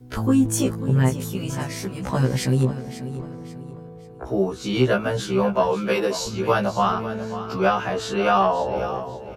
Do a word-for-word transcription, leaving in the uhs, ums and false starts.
推进。我们来听一下市民朋友的声音。普及人们使用保温杯的习惯的话，主要还是要